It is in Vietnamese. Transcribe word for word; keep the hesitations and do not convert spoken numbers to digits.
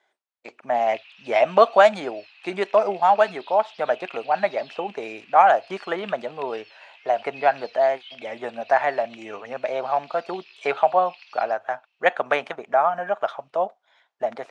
mà giảm bớt quá nhiều, kiểu như tối ưu hóa quá nhiều cost cho mà chất lượng bánh nó giảm xuống, thì đó là triết lý mà những người làm kinh doanh người ta dạo giờ người ta hay làm nhiều, nhưng mà em không có chú em không có gọi là ta recommend cái việc đó, nó rất là không tốt, làm cho